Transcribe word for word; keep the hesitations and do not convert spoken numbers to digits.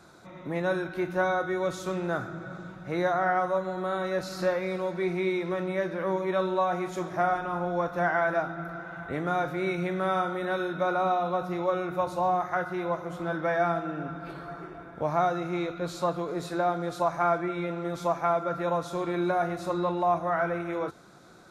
من الكتاب والسنة هي أعظم ما يستعين به من يدعو إلى الله سبحانه وتعالى، لما فيهما من البلاغة والفصاحة وحسن البيان. وهذه قصة إسلام صحابي من صحابة رسول الله صلى الله عليه وسلم.